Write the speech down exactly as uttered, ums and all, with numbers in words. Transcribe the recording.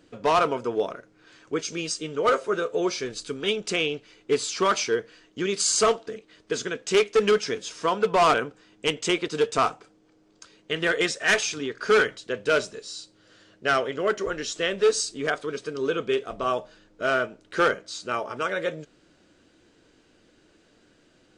the bottom of the water. Which means in order for the oceans to maintain its structure, you need something that's going to take the nutrients from the bottom and take it to the top. And there is actually a current that does this. Now, in order to understand this, you have to understand a little bit about um, currents. Now, I'm not going to get into